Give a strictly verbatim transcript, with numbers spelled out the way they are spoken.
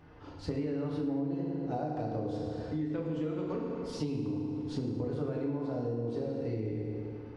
Sería de doce móviles a catorce. ¿Y están funcionando con? cinco. Sí, por eso venimos a denunciar eh,